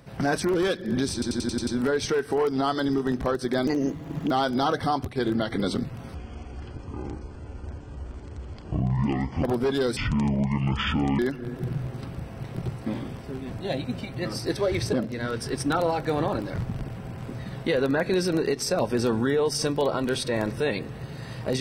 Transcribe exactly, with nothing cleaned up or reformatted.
And that's really it. Just, just, just, just very straightforward, not many moving parts. Again, not not a complicated mechanism. A couple videos we're gonna show you. Yeah, you can keep. It's it's what you said. Yeah. You know, it's it's not a lot going on in there. Yeah, the mechanism itself is a real simple to understand thing.